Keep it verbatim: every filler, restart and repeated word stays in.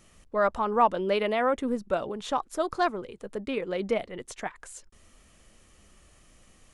Whereupon Robin laid an arrow to his bow and shot so cleverly that the deer lay dead in its tracks.